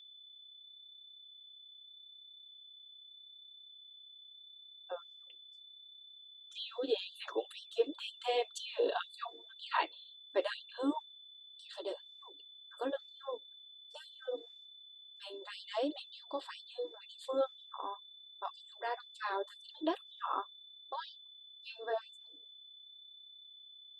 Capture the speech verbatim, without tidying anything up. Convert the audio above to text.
Ừ, chịu vậy thì cũng phải kiếm tiền thêm chứ, ở không đi lại phải đợi hưu, phải đợi hưu, có lương hưu. Chứ mình ngày đấy mình đâu có phải như người địa phương họ họ kiểu ra đồng vào từ cái miếng đất của họ. Ôi, mình về